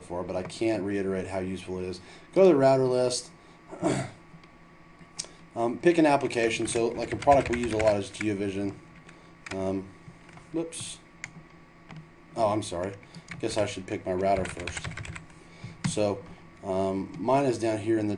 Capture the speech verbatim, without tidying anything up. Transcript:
before, but I can't reiterate how useful it is. Go to the router list. um, pick an application. So like a product we use a lot is GeoVision. Um, whoops. Oh, I'm sorry. I guess I should pick my router first. So um, mine is down here in the